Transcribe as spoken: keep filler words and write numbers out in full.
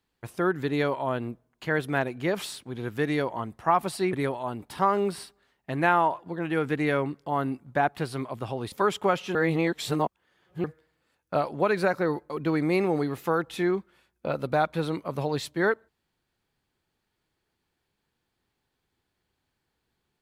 Our third video on charismatic gifts. We did a video on prophecy, video on tongues, and now we're going to do a video on baptism of the Holy Spirit. First question right here, uh, what exactly do we mean when we refer to uh, the baptism of the Holy Spirit?